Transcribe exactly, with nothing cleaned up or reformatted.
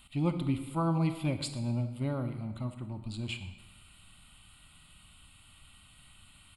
You look to be firmly fixed and in a very uncomfortable position.